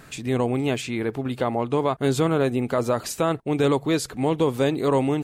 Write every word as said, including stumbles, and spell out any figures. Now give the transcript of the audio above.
și din România și Republica Moldova în zonele din Kazahstan, unde locuiesc moldoveni, români